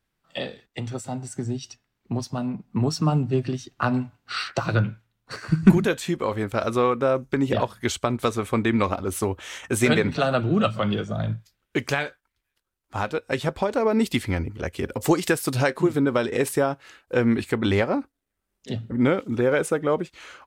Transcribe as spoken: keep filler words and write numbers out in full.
Äh, interessantes Gesicht. Muss man, muss man wirklich anstarren. Guter Typ auf jeden Fall. Also da bin ich ja. auch gespannt, was wir von dem noch alles so sehen werden. Könnte ein kleiner Bruder von dir sein. Äh, klein... Warte, ich habe heute aber nicht die Fingernägel lackiert. Obwohl ich das total cool mhm. finde, weil er ist ja, ähm, ich glaube, Lehrer. Ja. Ne? Lehrer ist er, glaube ich.